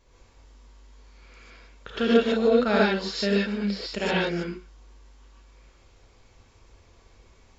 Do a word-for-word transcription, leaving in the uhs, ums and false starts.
кто такой карл саган странном